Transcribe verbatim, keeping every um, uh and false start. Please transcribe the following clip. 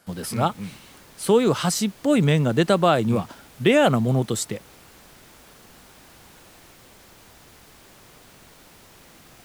のですが、うんうん、そういう端っぽい面が出た場合には、うん、レアなものとして